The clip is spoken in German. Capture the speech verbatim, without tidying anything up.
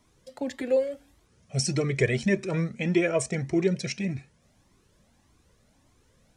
gut gelungen. Hast du damit gerechnet, am Ende auf dem Podium zu stehen?